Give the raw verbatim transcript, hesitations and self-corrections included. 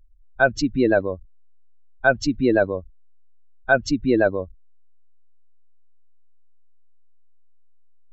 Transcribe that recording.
Archipiélago. Archipiélago. Archipiélago.